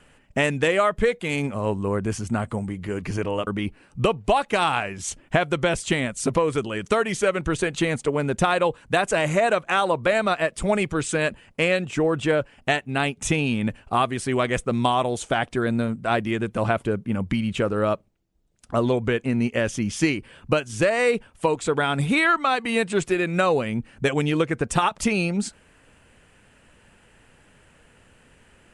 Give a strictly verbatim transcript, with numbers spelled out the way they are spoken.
And they are picking, oh, Lord, this is not going to be good because it'll ever be, the Buckeyes have the best chance, supposedly. thirty-seven percent chance to win the title. That's ahead of Alabama at twenty percent and Georgia at nineteen. Obviously, well, I guess the models factor in the idea that they'll have to, you know, beat each other up a little bit in the S E C. But Zay, folks around here might be interested in knowing that when you look at the top teams,